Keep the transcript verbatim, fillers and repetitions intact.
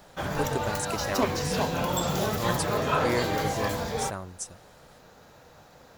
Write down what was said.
Put the basket down. Once more, clear your room sounds.